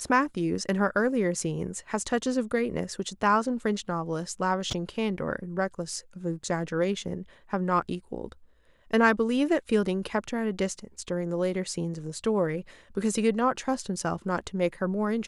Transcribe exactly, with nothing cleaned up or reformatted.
Matthews, in her earlier scenes, has touches of greatness which a thousand French novelists lavishing candor and reckless of exaggeration have not equaled. And I believe that Fielding kept her at a distance during the later scenes of the story because he could not trust himself not to make her more interesting.